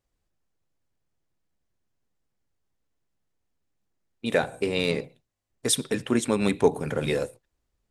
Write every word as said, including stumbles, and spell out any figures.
Mira, eh, es, el turismo es muy poco en realidad.